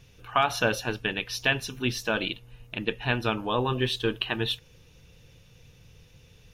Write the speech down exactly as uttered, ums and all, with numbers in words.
The process has been extensively studied and depends on well-understood chemistry.